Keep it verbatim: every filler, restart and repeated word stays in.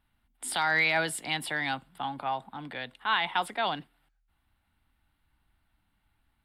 Sorry, I was answering a phone call. I'm good. Hi, how's it going?